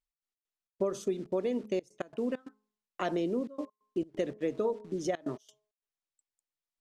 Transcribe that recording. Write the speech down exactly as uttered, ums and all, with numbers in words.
Por su imponente estatura, a menudo interpretó villanos.